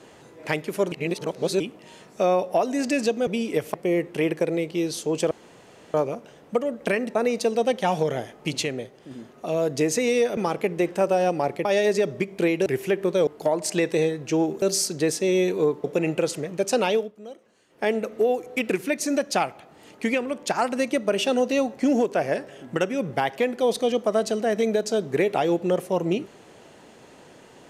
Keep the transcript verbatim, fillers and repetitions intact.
Thank you for all this days. जब मैं अभी एफ पे ट्रेड करने की सोच रहा था, बट वो ट्रेंड पता नहीं चलता था क्या हो रहा है पीछे में। uh, जैसे ये मार्केट देखता था या मार्केट आया या बिग ट्रेडर रिफ्लेक्ट होता है, कॉल्स लेते हैं जो जैसे ओपन इंटरेस्ट में, that's an eye opener and वो it reflects in the chart. क्योंकि हम लोग चार्ट देख के परेशान होते हैं वो क्यों होता है, बट अभी वो बैक एंड का उसका जो पता चलता है, I think that's a great eye opener for me.